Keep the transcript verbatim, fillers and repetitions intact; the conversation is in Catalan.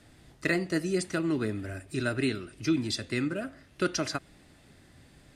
Trenta dies té el novembre, i l'abril, juny i setembre, tots els salms.